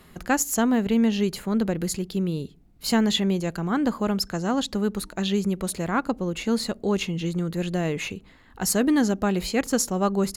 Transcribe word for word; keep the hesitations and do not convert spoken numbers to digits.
Подкаст «Самое время жить» Фонда борьбы с лейкемией. Вся наша медиакоманда хором сказала, что выпуск о жизни после рака получился очень жизнеутверждающий. Особенно запали в сердце слова гостя